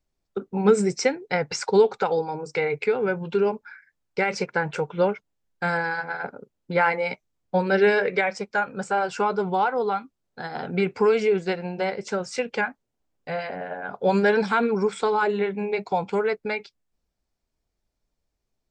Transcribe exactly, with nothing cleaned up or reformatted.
mız için e, psikolog da olmamız gerekiyor ve bu durum gerçekten çok zor. Ee, Yani onları gerçekten mesela şu anda var olan e, bir proje üzerinde çalışırken e, onların hem ruhsal hallerini kontrol etmek